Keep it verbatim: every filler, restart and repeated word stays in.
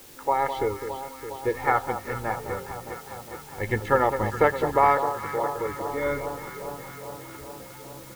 clashes that happen in that room. I can turn off my section box, block those again.